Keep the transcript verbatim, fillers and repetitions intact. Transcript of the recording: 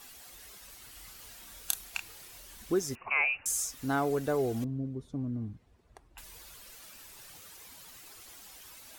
Wezi na woda wo mumu busum no.